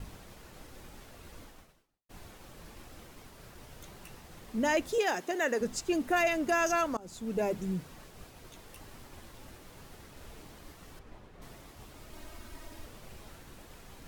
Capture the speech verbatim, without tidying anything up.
Nakiya tana daga cikin kayan gara masu daɗi.